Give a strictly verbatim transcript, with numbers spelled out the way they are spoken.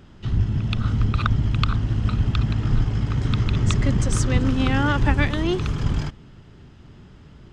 It's good to swim here, apparently.